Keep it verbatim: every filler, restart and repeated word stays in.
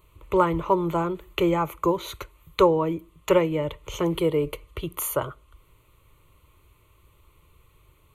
Blaen Honddan, Gaeafgwsg, Doi, Dreyer, Llangurig, Pitsa.